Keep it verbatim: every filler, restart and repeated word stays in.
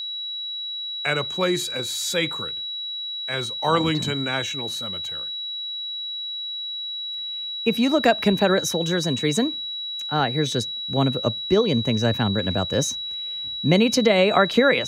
at a place as sacred as Arlington National Cemetery? If you look up Confederate soldiers and treason, uh, here's just one of a billion things I found written about this. Many today are curious